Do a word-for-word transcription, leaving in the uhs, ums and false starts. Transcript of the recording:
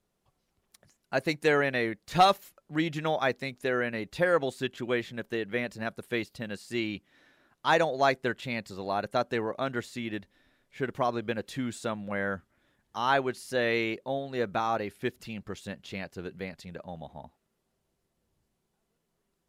I think they're in a tough regional. I think they're in a terrible situation if they advance and have to face Tennessee. I don't like their chances a lot. I thought they were underseeded. Should have probably been a two somewhere. I would say only about a fifteen percent chance of advancing to Omaha.